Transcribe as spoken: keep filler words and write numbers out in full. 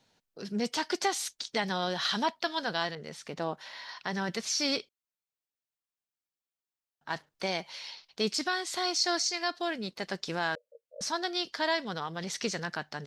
めちゃくちゃ好き、あの、ハマったものがあるんですけど、あの、私、あって、で、一番最初シンガポールに行った時は、そんなに辛いものあまり好きじゃなかったん